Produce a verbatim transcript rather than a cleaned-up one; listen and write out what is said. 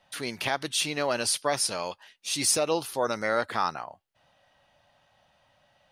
Between cappuccino and espresso, she settled for an Americano.